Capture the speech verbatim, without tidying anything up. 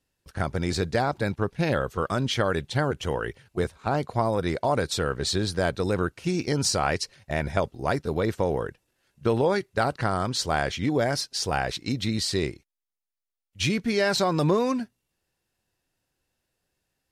Companies adapt and prepare for uncharted territory with high-quality audit services that deliver key insights and help light the way forward. Deloitte.com slash US slash EGC. G P S on the moon?